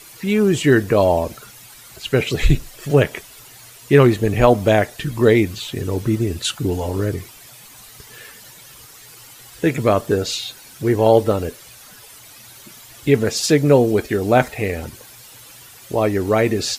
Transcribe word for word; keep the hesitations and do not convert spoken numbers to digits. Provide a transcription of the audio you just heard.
fuse your dog, especially Flick. You know, he's been held back two grades in obedience school already. Think about this. We've all done it. Give a signal with your left hand while your right is